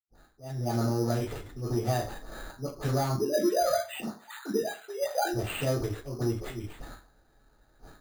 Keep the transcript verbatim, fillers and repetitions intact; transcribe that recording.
Then the animal raised its bloody head, looked around in every direction, and then actually inside the showed its ugly teeth.